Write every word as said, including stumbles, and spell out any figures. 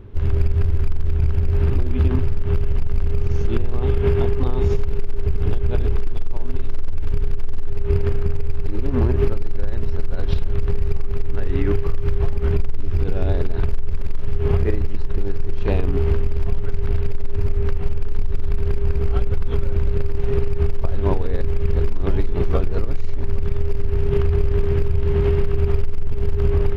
Мы видим слева от нас на горе, на холме. И мы продвигаемся дальше на юг Израиля. Периодически мы встречаем пальмовые, как мы уже их назвали, рощи.